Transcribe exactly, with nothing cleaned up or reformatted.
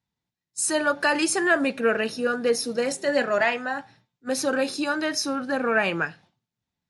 Se localiza en la microrregión del Sudeste de Roraima, mesorregión del Sur de Roraima.